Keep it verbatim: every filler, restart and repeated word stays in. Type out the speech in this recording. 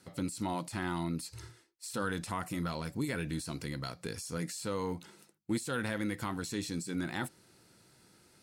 up in small towns started talking about like, we got to do something about this. Like, so we started having the conversations, and then after